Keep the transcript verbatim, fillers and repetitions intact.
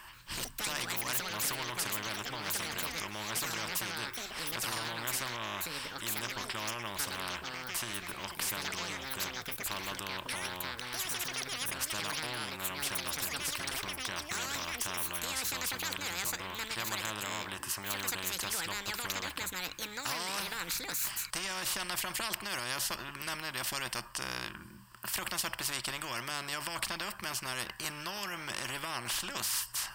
åtta igår. Jag såg också det var väldigt många som bröt och många som bröt tidigt. Jag tror det var många som var inne på att klara någon sån här tid och sen då inte fallade och, och ställa om när de kände att det inte skulle funka. Att man bara tävla i så bra som möjligt. Då kan man hellre av lite som jag gjorde i testloppet förra veckan. Ja, det jag känner framförallt nu då, jag så, nämnde det förut att eh, fruktansvärt besviken igår, men jag vaknade upp med en sån här enorm revanschlust